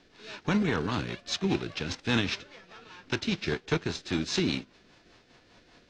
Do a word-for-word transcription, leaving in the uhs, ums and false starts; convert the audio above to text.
When we arrived, school had just finished. The teacher took us to see